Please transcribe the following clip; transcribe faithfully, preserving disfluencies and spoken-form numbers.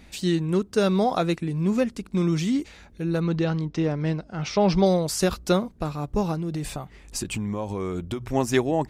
notamment avec les nouvelles technologies. La modernité amène un changement certain par rapport à nos défunts. C'est une mort deux point zéro en